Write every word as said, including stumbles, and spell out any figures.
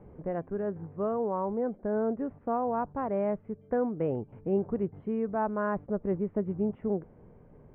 Temperaturas vão aumentando e o sol aparece também. Em Curitiba, a máxima prevista de vinte e um graus.